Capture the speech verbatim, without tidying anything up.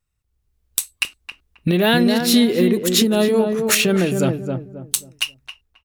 Nirangi ki erikukiirayo kukushemeza?